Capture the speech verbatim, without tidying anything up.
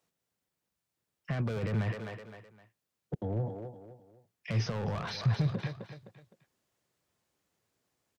ห้าเบอร์ได้ไหมโอ้ไอโซอ่ะ